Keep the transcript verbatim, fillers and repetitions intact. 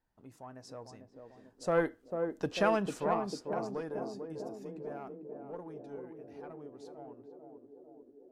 We find ourselves in. So, so the challenge the for challenge us as leaders is to think about what do we do and how do we respond